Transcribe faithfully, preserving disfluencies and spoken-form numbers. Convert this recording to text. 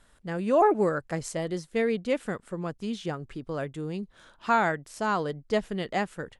Now your work, I said, is very different from what these young people are doing. Hard, solid, definite effort.